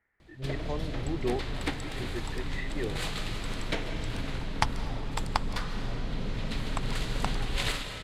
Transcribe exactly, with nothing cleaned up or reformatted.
Nippon Budo Shio.